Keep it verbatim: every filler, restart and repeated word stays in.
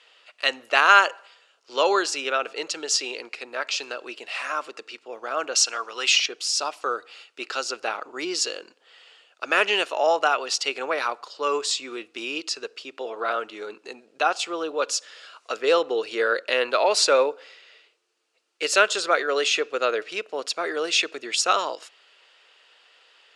And that lowers the amount of intimacy and connection that we can have with the people around us, and our relationships suffer because of that reason. Imagine if all that was taken away, how close you would be to the people around you. And, and that's really what's available here. And also, it's not just about your relationship with other people, it's about your relationship with yourself.